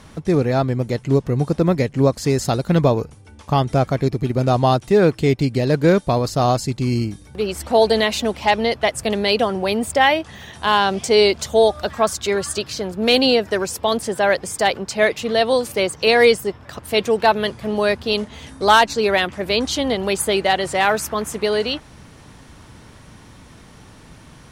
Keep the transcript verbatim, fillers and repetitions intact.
මන්ත්‍රීවරයා මෙම ගැටලුව ප්‍රමුඛතම ගැටලුවක්සේ සලකන බව කාන්තා කටයුතු පිළිබඳ අමාත්‍ය කේටි ගැලගර් පවසා සිටී. He's called a national cabinet that's going to meet on Wednesday um, to talk across jurisdictions. Many of the responses are at the state and territory levels. There's areas the federal government can work in, largely around prevention, and we see that as our responsibility.